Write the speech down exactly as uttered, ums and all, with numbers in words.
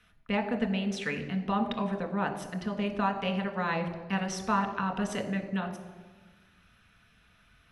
back of the main street and bumped over the ruts until they thought they had arrived at a spot opposite McNutt's.